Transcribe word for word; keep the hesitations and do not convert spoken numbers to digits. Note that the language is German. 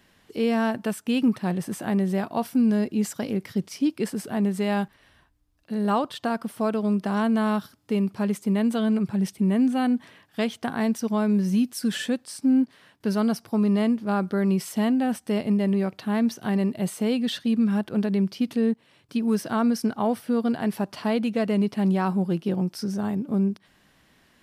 Eher das Gegenteil. Es ist eine sehr offene Israel-Kritik. Es ist eine sehr lautstarke Forderung danach, den Palästinenserinnen und Palästinensern Rechte einzuräumen, sie zu schützen. Besonders prominent war Bernie Sanders, der in der New York Times einen Essay geschrieben hat unter dem Titel „Die U S A müssen aufhören, ein Verteidiger der Netanyahu-Regierung zu sein“. Und